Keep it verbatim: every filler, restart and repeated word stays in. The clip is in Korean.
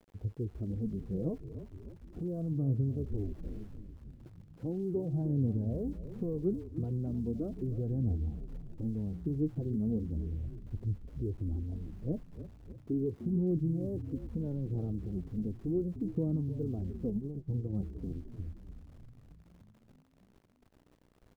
댓글 참여해 주세요. 참여하는 방송도 좋고 정동화의 노래 추억은 만남보다 이별의 만남. 정동화 씨를 살인나 모르잖아요. 같은 스튜디오에서 만났는데. 그리고 김호중의 빛이 나는 사람들이 있는데 김호중 씨 좋아하는 분들 많죠. 물론 정동화 씨도 그렇고.